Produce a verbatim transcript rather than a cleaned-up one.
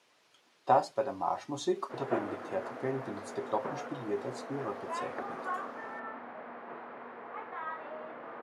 Das bei der Marschmusik oder bei Militärkapellen benutzte Glockenspiel wird als Lyra bezeichnet.